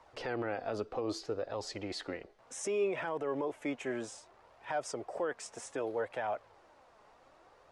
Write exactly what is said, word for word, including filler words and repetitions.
camera as opposed to the L C D screen. Seeing how the remote features have some quirks to still work out,